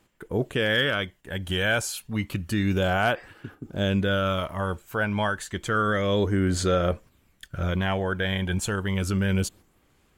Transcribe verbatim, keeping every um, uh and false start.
okay, I, I guess we could do that. And uh, our friend Mark Scaturo, who's uh, uh, now ordained and serving as a minister,